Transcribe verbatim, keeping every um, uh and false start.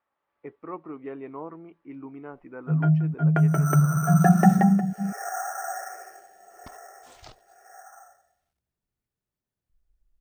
E proprio viali enormi illuminati dalla luce della pietra di mare.